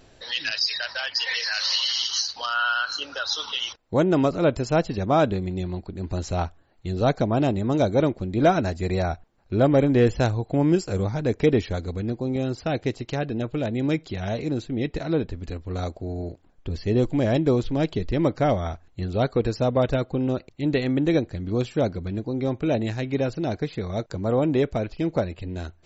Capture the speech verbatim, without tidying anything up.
Wannan matsalar ta sace jama'a domin neman kuɗin fansa yanzu haka mana neman gagarin kundila a Najeriya, lamarin da ya sa hukumomin tsaro haɗa kai da shugabannin ƙungiyoyin sa kai ciki har da na Fulani makiyaya irin su Miyetti Allah da Tafitar Fulako. To sai dai kuma yayin da wasu ma ke taimakawa yanzu haka wata saba ta kunno inda 'yan bindigan kan bi wasu shugabannin ƙungiyoyin Fulani har gida suna kashewa kamar wanda ya faru cikin kwanakin nan.